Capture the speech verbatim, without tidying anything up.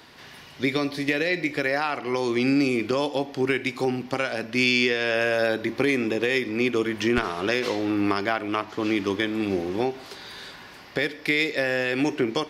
Vi consiglierei di crearlo in nido oppure di, di, eh, di prendere il nido originale o un, magari un altro nido che è nuovo, perché è molto importante